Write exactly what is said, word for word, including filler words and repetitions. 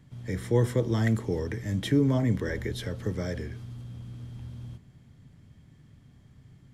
A four foot line cord and two mounting brackets are provided.